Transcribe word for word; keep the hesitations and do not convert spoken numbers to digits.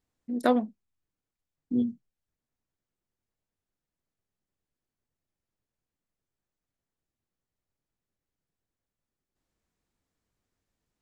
طبعا. مم.